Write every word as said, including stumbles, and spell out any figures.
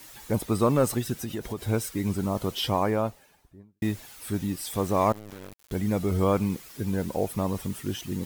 Ganz besonders richtet sich ihr Protest gegen Senator Czaja, den sie für das Versagen der Berliner Behörden in der Aufnahme von Flüchtlingen